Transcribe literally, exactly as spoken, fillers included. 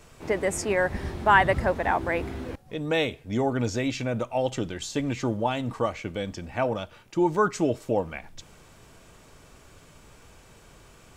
this year by the COVID outbreak. In May, the organization had to alter their signature Wine Crush event in Helena to a virtual format.